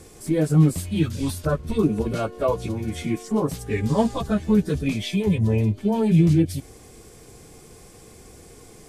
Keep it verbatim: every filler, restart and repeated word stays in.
связано с их густотой водоотталкивающей шерсткой, но по какой-то причине мейн-куны любят